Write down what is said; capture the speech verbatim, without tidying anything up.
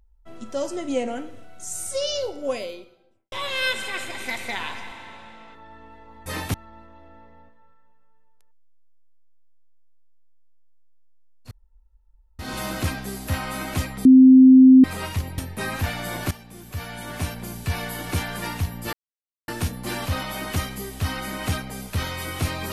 ¿Y todos me vieron? ¡Sí, güey!